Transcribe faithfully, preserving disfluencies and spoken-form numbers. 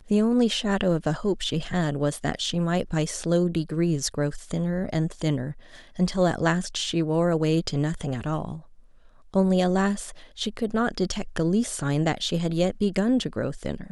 The only shadow of a hope she had was that she might by slow degrees grow thinner and thinner, until at last she wore away to nothing at all. Only, alas, she could not detect the least sign that she had yet begun to grow thinner.